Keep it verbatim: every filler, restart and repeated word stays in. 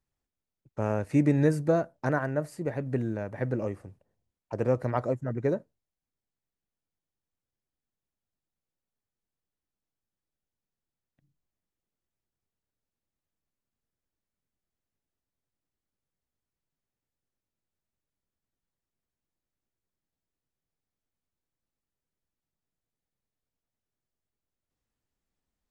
ففي بالنسبه انا عن نفسي بحب ال... بحب الايفون. حضرتك كان معاك ايفون قبل كده؟